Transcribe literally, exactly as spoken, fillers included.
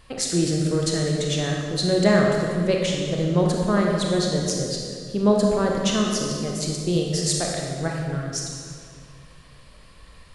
The next reason for returning to Jacques was no doubt the conviction that in multiplying his residences, he multiplied the chances against his being suspected and recognized.